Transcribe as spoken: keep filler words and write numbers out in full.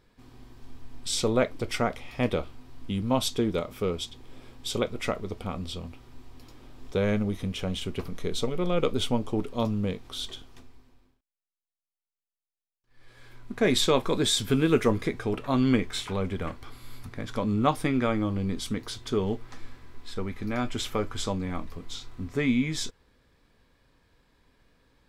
select the track header. You must do that first. Select the track with the patterns on. Then we can change to a different kit. So I'm going to load up this one called Unmixed. Okay, so I've got this vanilla drum kit called Unmixed loaded up. Okay, it's got nothing going on in its mix at all, so we can now just focus on the outputs. And these